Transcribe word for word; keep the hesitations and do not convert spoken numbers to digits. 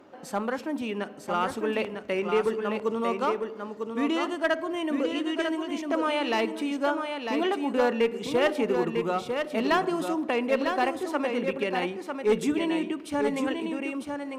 സംപ്രേഷണം ചെയ്യുന്ന ക്ലാസുകളുടെ ടൈം ടേബിൾ നമുക്കൊന്ന് നോക്കാം. വീഡിയോയ്ക്ക് കടക്കുന്നതിന് മുമ്പ് ഈ വീഡിയോ നിങ്ങൾക്ക് ഇഷ്ടമായ ലൈക്ക് ചെയ്യുക, നിങ്ങളുടെ കൂട്ടുകാരിലേക്ക് ഷെയർ ചെയ്ത് കൊടുക്കുക. എല്ലാ ദിവസവും ടൈം ടേബിൾ കറക്റ്റ് സമയത്ത് ലഭിക്കാനായി എഡ്യൂവിൻ യൂട്യൂബ് ചാനൽ നിങ്ങൾ ഇതുവരെയും